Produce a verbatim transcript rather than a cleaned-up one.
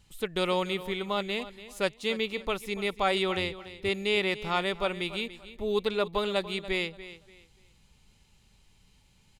उस डरौनी फिल्मा ने सच्चैं मिगी परसीने पाई ओड़े ते न्हेरे थाह्‌रें पर मिगी भूत लब्भन लगी पे।